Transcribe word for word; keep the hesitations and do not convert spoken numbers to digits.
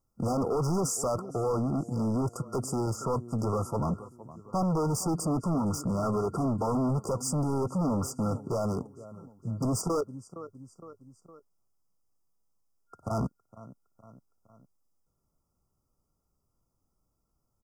Yani o Reels'lar, o YouTube'daki short videolar falan tam böyle şey için yapılmamış mı ya? Böyle tam bağımlılık yapsın diye yapılmamış mı? Yani bilinçli yani